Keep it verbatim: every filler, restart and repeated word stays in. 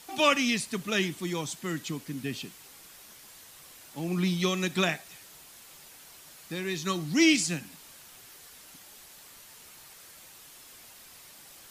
Nobody is to blame for your spiritual condition. Only your neglect. There is no reason